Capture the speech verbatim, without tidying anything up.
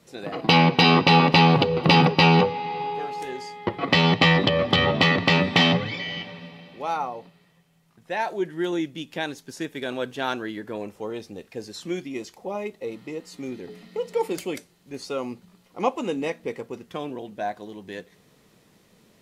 Listen to that. Versus, wow, that would really be kind of specific on what genre you're going for, isn't it? Because the smoothie is quite a bit smoother. Let's go for this really, this, um, I'm up on the neck pickup with the tone rolled back a little bit.